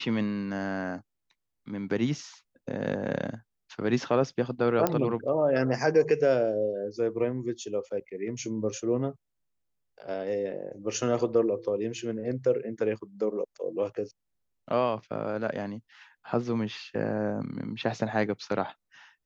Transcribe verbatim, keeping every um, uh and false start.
من آه، من باريس. آه، فباريس خلاص بياخد دوري ابطال فاهمك، اوروبا. اه يعني حاجة كده زي ابراهيموفيتش لو فاكر، يمشي من برشلونة، آه، برشلونة ياخد دوري الأبطال، يمشي من انتر، انتر ياخد دوري الأبطال، وهكذا. اه فلا يعني حظه مش آه، مش احسن حاجة بصراحة.